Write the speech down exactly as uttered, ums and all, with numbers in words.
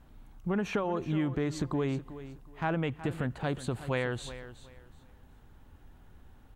We're going to show you basically how to make different types of flares.